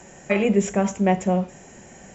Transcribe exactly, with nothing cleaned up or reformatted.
widely discussed matter